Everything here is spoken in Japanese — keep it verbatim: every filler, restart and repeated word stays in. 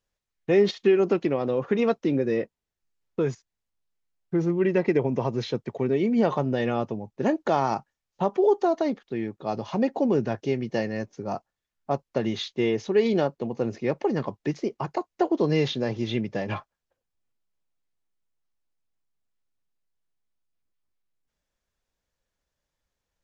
練習の時のあの、フリーバッティングで、そうです。くすぶりだけで本当外しちゃって、これの意味わかんないなと思って。なんか、サポータータイプというか、あの、はめ込むだけみたいなやつがあったりして、それいいなって思ったんですけど、やっぱりなんか別に当たったことねえしな、肘みたいな。